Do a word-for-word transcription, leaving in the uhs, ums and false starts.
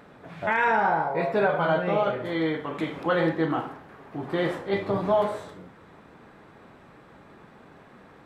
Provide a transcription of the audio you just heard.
Ah, esto era para todo, eh, porque ¿cuál es el tema? Ustedes, estos dos